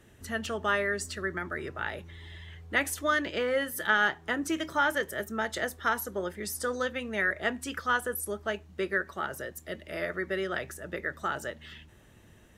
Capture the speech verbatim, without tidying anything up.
potential buyers to remember you by. Next one is uh, empty the closets as much as possible. If you're still living there, empty closets look like bigger closets, and everybody likes a bigger closet.